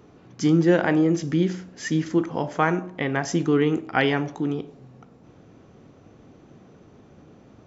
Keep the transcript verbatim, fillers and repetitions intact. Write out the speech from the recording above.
Ginger Onions Beef, Seafood Hor Fun and Nasi Goreng Ayam Kunyit